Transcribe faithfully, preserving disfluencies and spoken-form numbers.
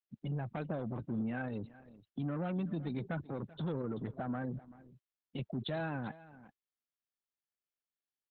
es la falta de oportunidades. Y normalmente te quejas por todo lo que está mal. Escuchá